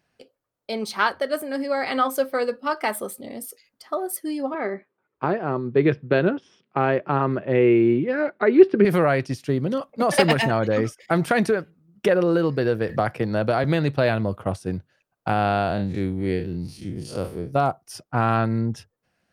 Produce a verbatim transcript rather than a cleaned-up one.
in chat that doesn't know who you are, and also for the podcast listeners, tell us who you are. I am Biggest Bennett. I am a, yeah, I used to be a variety streamer, not not so much nowadays. I'm trying to get a little bit of it back in there, but I mainly play Animal Crossing uh, and do uh, that. And